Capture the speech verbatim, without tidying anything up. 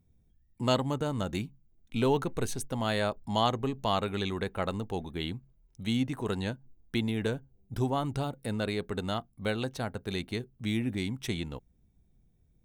നർമ്മദ നദി ലോകപ്രശസ്തമായ മാർബിൾ പാറകളിലൂടെ കടന്നുപോകുകയും വീതി കുറഞ്ഞ് പിന്നീട് ധുവാന്ധാർ എന്നറിയപ്പെടുന്ന വെള്ളച്ചാട്ടത്തിലേക്ക് വീഴുകയും ചെയ്യുന്നു.